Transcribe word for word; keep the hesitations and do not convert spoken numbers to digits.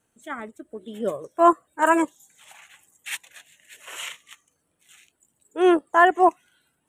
പക്ഷെ അടിച്ച് പൊട്ടിക്കുള്ളൂ. പോ ഇറങ്ങ, താഴെ പോ.